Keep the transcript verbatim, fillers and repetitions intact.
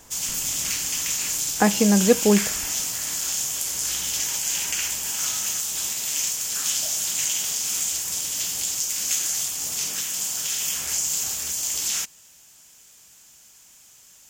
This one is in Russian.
афина где пульт